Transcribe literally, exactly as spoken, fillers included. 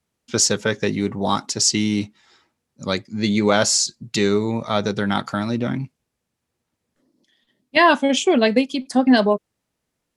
specific that you would want to see like the U S do uh, that they're not currently doing? Yeah, for sure. Like they keep talking about